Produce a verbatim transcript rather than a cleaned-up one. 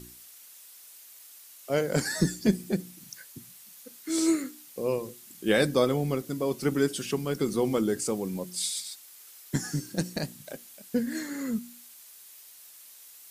أي- اه يعدوا عليهم هما الاثنين بقى، وتريبل اتش وشون مايكلز هما اللي يكسبوا الماتش.